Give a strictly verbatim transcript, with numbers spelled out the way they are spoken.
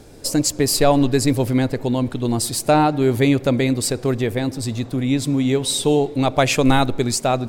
bastante especial no desenvolvimento econômico do nosso estado. Eu venho também do setor de eventos e de turismo e eu sou um apaixonado pelo estado